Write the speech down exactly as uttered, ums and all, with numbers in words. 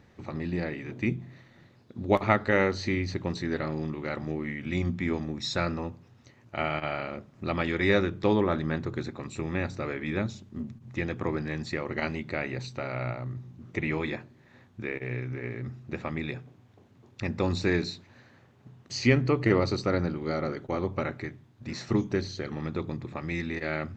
tu familia y de ti. Oaxaca sí se considera un lugar muy limpio, muy sano. Ah, la mayoría de todo el alimento que se consume, hasta bebidas, tiene proveniencia orgánica y hasta criolla de, de- de familia. Entonces, siento que vas a estar en el lugar adecuado para que disfrutes el momento con tu familia,